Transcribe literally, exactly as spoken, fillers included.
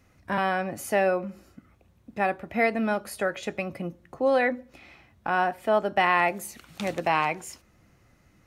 Um, so got to prepare the milk, stork shipping cooler, uh, fill the bags. Here are the bags.